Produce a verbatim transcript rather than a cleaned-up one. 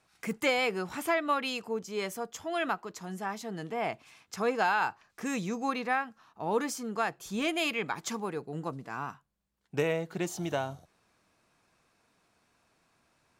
그때 그 화살머리 고지에서 총을 맞고 전사하셨는데 저희가 그 유골이랑 어르신과 디엔에이를 맞춰보려고 온 겁니다. 네, 그랬습니다.